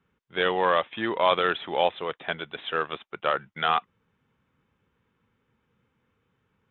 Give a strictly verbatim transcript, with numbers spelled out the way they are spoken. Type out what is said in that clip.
There were a few others who also attended the service but did not